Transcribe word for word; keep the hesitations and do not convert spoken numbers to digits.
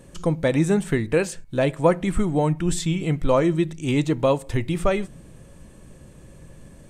comparison filters, like what if you want to see employee with age above thirty-five,